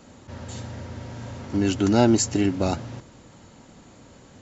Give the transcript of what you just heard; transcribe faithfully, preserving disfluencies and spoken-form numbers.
между нами стрельба